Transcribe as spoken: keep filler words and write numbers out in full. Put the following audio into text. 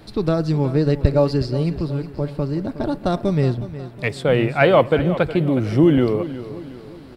Estudar, desenvolver, daí pegar os exemplos, ver o que pode fazer e dar cara a tapa mesmo. É isso aí. Aí, ó, pergunta aqui do Júlio.